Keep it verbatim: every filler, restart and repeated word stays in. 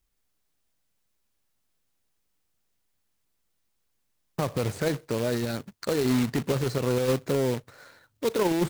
Ah, perfecto, vaya. Oye, ¿y tipo has desarrollado otro, otro gusto